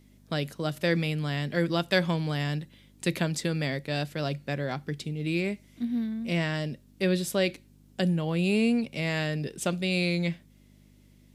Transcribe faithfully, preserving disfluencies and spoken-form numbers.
like, left their mainland, or left their homeland to come to America for, like, better opportunity. Mm-hmm. And it was just, like, annoying and something